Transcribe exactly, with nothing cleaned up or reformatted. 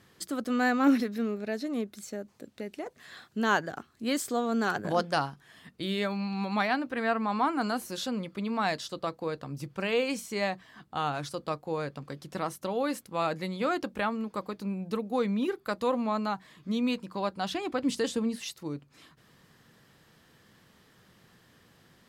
Что вот моя мама любимое выражение, пятьдесят пять лет, надо. Есть слово надо. Вот да. И моя, например, маман, она совершенно не понимает, что такое там депрессия, что такое там какие-то расстройства. Для нее это прям ну, какой-то другой мир, к которому она не имеет никакого отношения, поэтому считает, что его не существует.